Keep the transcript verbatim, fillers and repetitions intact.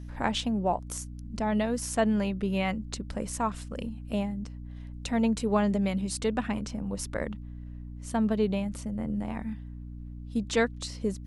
crashing waltz, D'Arnot suddenly began to play softly and, turning to one of the men who stood behind him, whispered, "Somebody dancing in there." He jerked his